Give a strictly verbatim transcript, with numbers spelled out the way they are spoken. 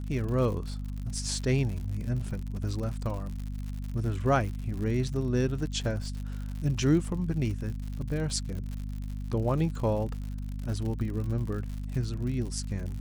He arose, and sustaining the infant with his left arm, with his right he raised the lid of the chest and drew from beneath it a bearskin, the one he called, as will be remembered, his real skin.